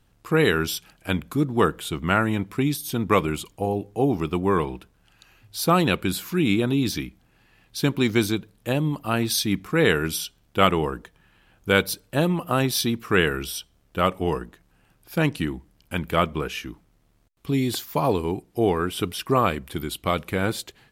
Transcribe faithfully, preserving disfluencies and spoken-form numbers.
prayers, and good works of Marian priests and brothers all over the world. Sign-up is free and easy. Simply visit m i c prayers dot org. That's m i c prayers dot org. Thank you, and God bless you. Please follow or subscribe to this podcast